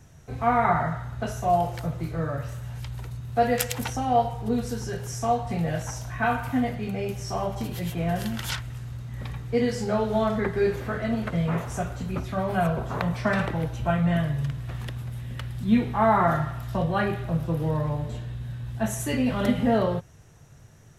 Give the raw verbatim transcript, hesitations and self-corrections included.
We are the salt of the earth. But if the salt loses its saltiness, how can it be made salty again? It is no longer good for anything except to be thrown out and trampled by men. You are the light of the world, a city on a hill